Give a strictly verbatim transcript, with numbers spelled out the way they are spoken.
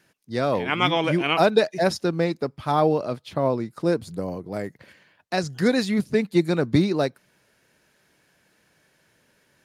Yo, and I'm not gonna you, let, you underestimate the power of Charlie Clips, dog. Like, as good as you think you're gonna be, like,